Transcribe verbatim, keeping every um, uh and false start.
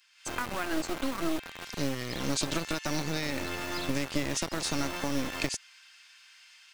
aguardan su turno. Eh, nosotros tratamos de, de que esa persona con que